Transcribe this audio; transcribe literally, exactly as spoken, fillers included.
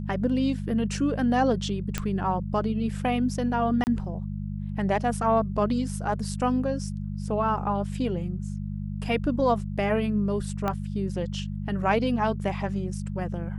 I believe in a true analogy between our bodily frames and our mental, and that as our bodies are the strongest, so are our feelings, capable of bearing most rough usage and riding out the heaviest weather.